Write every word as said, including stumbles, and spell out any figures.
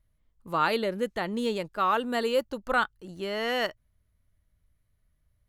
வாயில இருந்து தண்ணிய என் கால் மேலயே துப்புறான், ஐய.